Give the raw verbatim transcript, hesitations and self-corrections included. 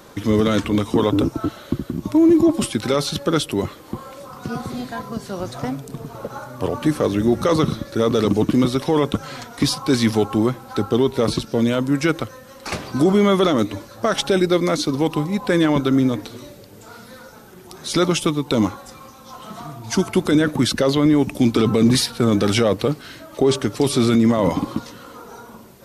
Бихме времето на хората. Пълни глупости, трябва да се спре с това. Вие как гласувахте? Против, аз ви го казах. Трябва да работиме за хората. Какви са тези вотове? Те първо трябва да се изпълнява бюджета. Губиме времето. Пак ще ли да внесат вотове и те няма да минат. Следващата тема. Чух тук някои изказвания от контрабандистите на държавата, кой с какво се занимава.